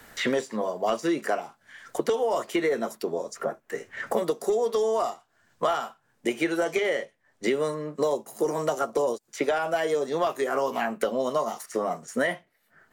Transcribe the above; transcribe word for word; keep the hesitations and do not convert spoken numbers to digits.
示すのはまずいから、言葉はきれいな言葉を使って、今度行動は、まあ、できるだけ自分の心の中と違わないようにうまくやろうなんて思うのが普通なんですね。